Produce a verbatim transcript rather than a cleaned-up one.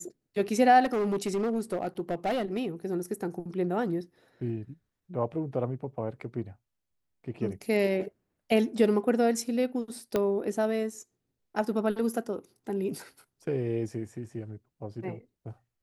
yo quisiera darle como muchísimo gusto a tu papá y al mío, que son los que están cumpliendo años. Y le voy a preguntar a mi papá a ver qué opina, qué quiere. Que él, yo no me acuerdo de él si le gustó esa vez. A tu papá le gusta todo, tan lindo. Sí, sí, sí, sí, a mi papá sí le Sí. gusta.